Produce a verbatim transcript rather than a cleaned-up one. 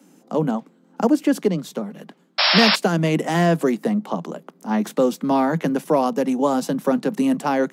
Oh no, I was just getting started. Next, I made everything public. I exposed Mark and the fraud that he was in front of the entire